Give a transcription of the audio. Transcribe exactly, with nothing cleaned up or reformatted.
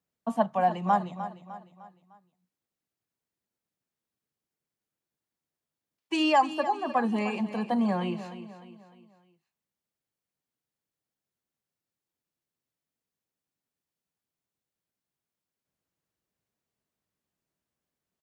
pasar por Alemania. Sí, Ámsterdam me parece entretenido ir.